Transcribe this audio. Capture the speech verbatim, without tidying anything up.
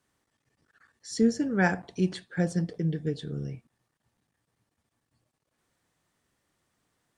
Susan wrapped each present individually.